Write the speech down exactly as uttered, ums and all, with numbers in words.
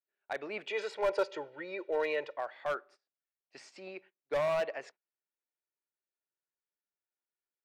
I believe Jesus wants us to reorient our hearts, to see God as